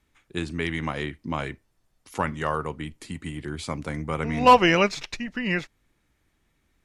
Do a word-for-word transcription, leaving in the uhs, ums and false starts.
is maybe my my front yard will be teepeed or something. But I mean, Lovey, let's teepee his.